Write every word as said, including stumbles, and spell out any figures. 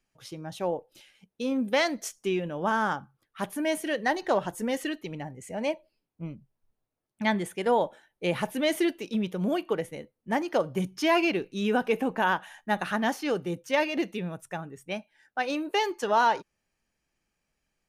してみましょう。invent っていうのは発明する、何かを発明するって意味なんですよね。うん。なんですけど、えー発明するって意味ともう一個ですね、何かをでっち上げる、言い訳とか、なんか話をでっち上げるっていう意味も使うんですね。まあ、invent は